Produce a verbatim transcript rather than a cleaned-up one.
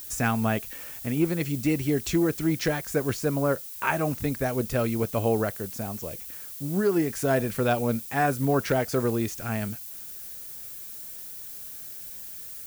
sound like. And even if you did hear two or three tracks that were similar, I don't think that would tell you what the whole record sounds like. Really excited for that one. As more tracks are released, I am